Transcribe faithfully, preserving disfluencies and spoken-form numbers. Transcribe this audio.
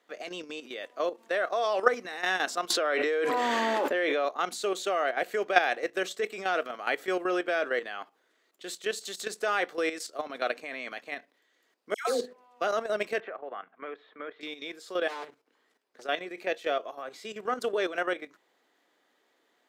any meat yet. Oh, there. Oh, right in the ass. I'm sorry, dude. There you go. I'm so sorry. I feel bad. It, they're sticking out of him. I feel really bad right now. Just, just, just, just die, please. Oh my god, I can't aim. I can't. Moose, let, let me, let me catch up. Hold on, Moose, Moose, you need to slow down, cause I need to catch up. Oh, I see he runs away whenever I get.